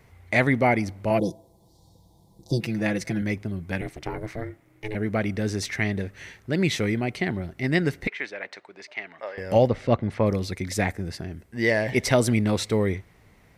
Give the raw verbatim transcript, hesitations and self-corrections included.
everybody's bought it thinking that it's going to make them a better photographer. And everybody does this trend of, let me show you my camera. And then the pictures that I took with this camera, oh, yeah. all the fucking photos look exactly the same. Yeah. It tells me no story.